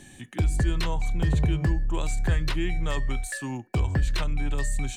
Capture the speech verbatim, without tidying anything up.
Ist dir noch nicht genug, du hast keinen Gegnerbezug. Doch ich kann dir das nicht